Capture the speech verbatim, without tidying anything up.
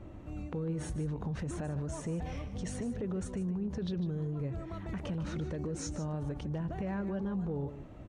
Pois devo confessar a você que sempre gostei muito de manga, aquela fruta gostosa que dá até água na boca.